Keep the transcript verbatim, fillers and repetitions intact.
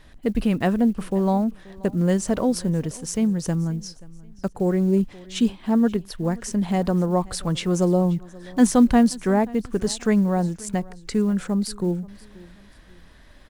It became evident before long that Mliss had also noticed the same resemblance. Accordingly, she hammered its waxen head on the rocks when she was alone, and sometimes dragged it with a string round its neck to and from school.